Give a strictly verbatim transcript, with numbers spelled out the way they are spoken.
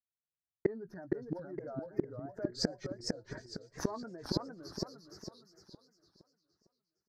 In the tempest, what you got is the effect section from the mixer.